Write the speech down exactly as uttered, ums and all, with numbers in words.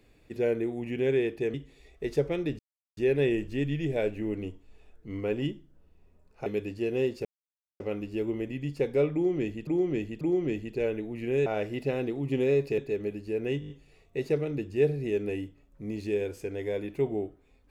hitande ujunere e temedde e capanɗe jeenayi e jeeɗiɗi ha joni. Mali hamede jeenayi e capanɗe jeegom e ɗiɗi caggal ɗum e ɗum e ɗum e hitande ujunere ha hitande ujunere e temedde jeenayi e capanɗe jeetati e nayyi. Niger, Sénégal e Togo